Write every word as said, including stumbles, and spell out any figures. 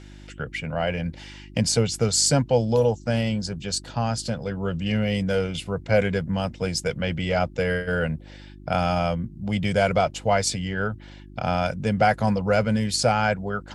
subscription, right? And and so it's those simple little things of just constantly reviewing those repetitive monthlies that may be out there, and um, we do that about twice a year. Uh, then back on the revenue side, we're